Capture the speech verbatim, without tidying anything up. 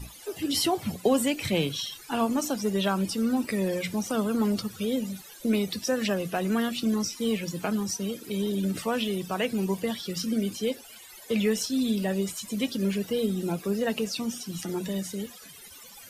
Impulsion pour oser créer. Alors moi, ça faisait déjà un petit moment que je pensais à ouvrir mon entreprise, mais toute seule, j'avais pas les moyens financiers, je n'osais pas me lancer. Et une fois, j'ai parlé avec mon beau-père qui est aussi du métier, et lui aussi, il avait cette idée qui me jetait, et il m'a posé la question si ça m'intéressait.